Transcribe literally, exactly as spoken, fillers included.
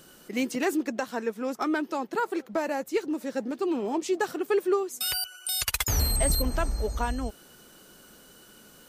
اللي انت لازمك تدخل الفلوس، اما ميم طون ترى في الكبارات يخدموا في خدمتهم وماهمش يدخلوا في الفلوس. اسكم طبقوا قانون